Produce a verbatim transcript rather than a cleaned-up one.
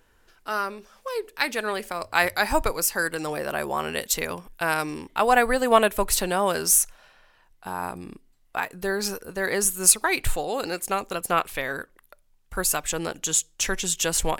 Um, well, I, I generally felt, I, I hope it was heard in the way that I wanted it to. Um, what I really wanted folks to know is, um, I, there's, there is this rightful, and it's not that it's not fair, perception that just churches just want